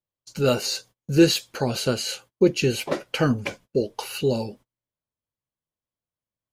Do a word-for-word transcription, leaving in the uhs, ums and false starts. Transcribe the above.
Thus, this process which is termed bulk flow.